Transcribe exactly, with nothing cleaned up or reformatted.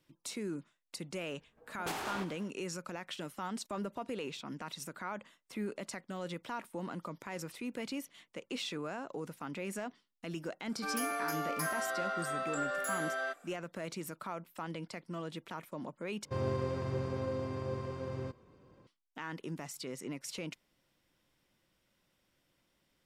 to today. Crowdfunding is a collection of funds from the population, that is the crowd, through a technology platform and comprised of three parties: the issuer or the fundraiser, a legal entity, and the investor, who's the donor of the funds. The other party is a crowdfunding technology platform operator and investors in exchange.